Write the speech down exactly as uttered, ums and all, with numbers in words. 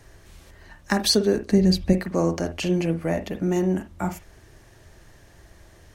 Absolutely despicable that gingerbread men are